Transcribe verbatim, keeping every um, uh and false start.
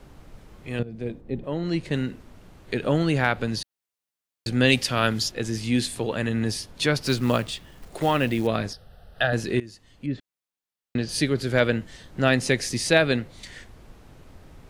You know, that it only can, it only happens as many times as is useful, and in as just as much quantity-wise as is useful. In the Secrets of Heaven nine sixty-seven,